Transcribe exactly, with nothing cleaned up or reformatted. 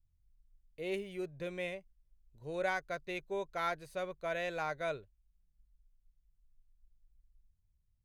एहि युद्धमे, घोड़ा कतेको काजसभ करय लागल।